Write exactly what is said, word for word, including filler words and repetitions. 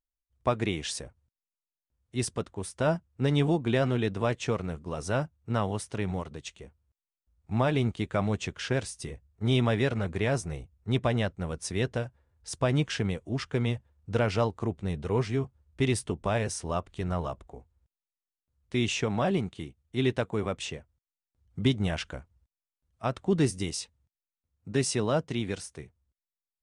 Погреешься». Из-под куста на него глянули два черных глаза на острой мордочке. Маленький комочек шерсти, неимоверно грязный, непонятного цвета, с поникшими ушками, дрожал крупной дрожью, переступая с лапки на лапку. «Ты еще маленький или такой вообще?» «Бедняжка». «Откуда здесь?» «До села три версты».